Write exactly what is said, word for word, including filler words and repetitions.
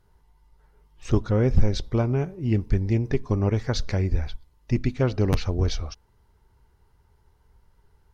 Su cabeza es plana y en pendiente con orejas caídas, típicas de los sabuesos.